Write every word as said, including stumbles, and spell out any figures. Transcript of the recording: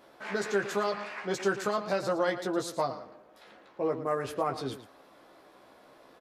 Mister Trump, Mister Trump has a right to respond. Well, look, my response is